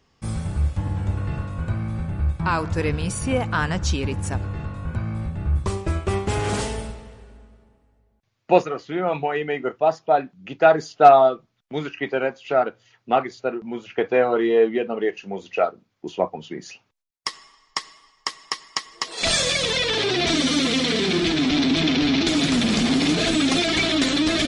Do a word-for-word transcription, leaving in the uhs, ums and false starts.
Autor emisije Ana Ćirica. Pozdrav svima, moje ime je Igor Paspalj, gitarista, muzički teoretičar, magistar muzičke teorije, jednom riječju muzičar u svakom smislu.